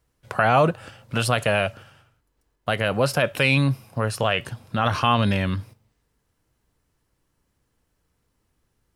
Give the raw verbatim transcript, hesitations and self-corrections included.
proud. But there's like a, like a, what's that thing where it's like not a homonym.